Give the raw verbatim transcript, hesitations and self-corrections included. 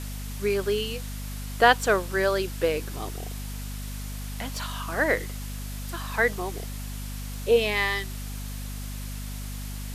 really, that's a really big moment. It's hard. It's a hard moment. And